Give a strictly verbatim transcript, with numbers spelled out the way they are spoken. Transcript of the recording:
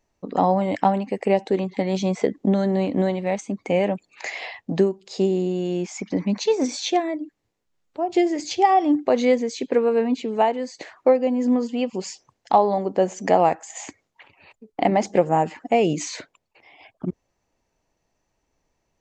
a, un, a única criatura inteligência no, no, no universo inteiro do que simplesmente existir alien. Pode existir alien, pode existir provavelmente vários organismos vivos ao longo das galáxias. É mais provável, é isso.